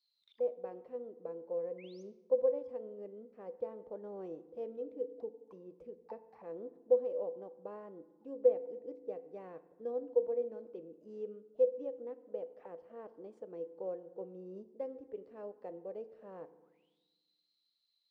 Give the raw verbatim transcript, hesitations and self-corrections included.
และบางครั้งบางกรณีก็บ่ได้ทั้งเงินค่าจ้างพอน้อยแถมยังถูกทุบตีถูกกักขังบ่ให้ออกนอกบ้านอยู่แบบอึดๆอยากๆนอนก็บ่ได้นอนเต็มอิ่มเฮ็ดเวียกหนักแบบขาดทาสในสมัยก่อนก็มีดังที่เป็นข่าวกันบ่ได้ขาด